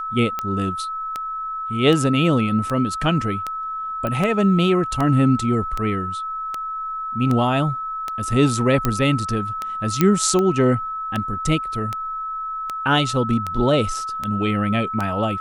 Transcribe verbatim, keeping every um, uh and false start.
yet lives. He is an alien from his country, but heaven may return him to your prayers. Meanwhile, as his representative, as your soldier and protector, I shall be blessed in wearing out my life.